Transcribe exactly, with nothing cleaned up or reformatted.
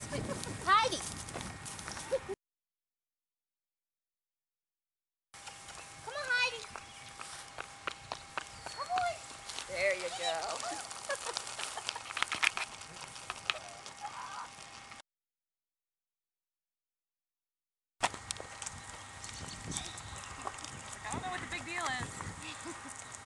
Heidi! Come on, Heidi. Come on. There you go. I don't know what the big deal is.